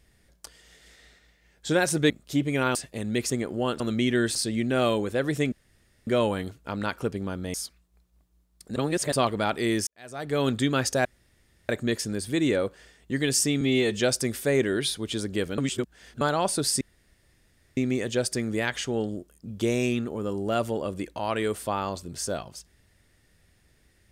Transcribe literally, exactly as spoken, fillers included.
So that's the big, keeping an eye on and mixing it once on the meters so you know with everything going, I'm not clipping my mains. The only thing I talk about is as I go and do my static mix in this video, you're going to see me adjusting faders, which is a given. You might also see me adjusting the actual gain or the level of the audio files themselves.